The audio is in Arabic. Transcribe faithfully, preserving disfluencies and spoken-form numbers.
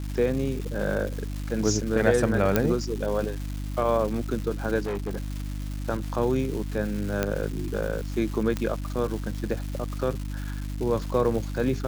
التاني آه كان الجزء التاني استمرارية أحسن من من الأولاني؟ الجزء الأولاني. اه ممكن تقول حاجة زي كده. كان قوي وكان آه ال- فيه كوميديا أكتر وكان فيه ضحك أكتر وأفكاره مختلفة